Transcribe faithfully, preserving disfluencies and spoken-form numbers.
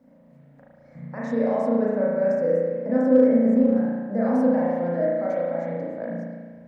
Actually, also with fibrosis and also with emphysema, they're also bad for the partial pressure difference.